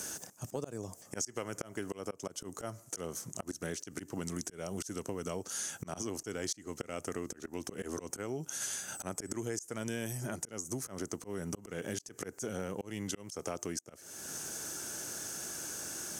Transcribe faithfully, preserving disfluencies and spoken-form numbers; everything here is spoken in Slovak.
A podarilo. Ja si pamätám, keď bola tá tlačovka, teda, aby sme ešte pripomenuli, teda, už si to povedal, názov vtedajších operátorov, takže bol to Eurotel. A na tej druhej strane, a teraz dúfam, že to poviem dobre, ešte pred uh, Orangeom sa táto istá